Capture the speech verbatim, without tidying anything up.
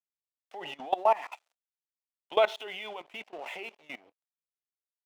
for you will laugh. Blessed are you when people hate you